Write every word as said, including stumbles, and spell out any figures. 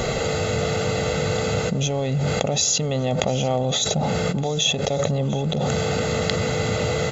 Джой, прости меня, пожалуйста, больше так не буду.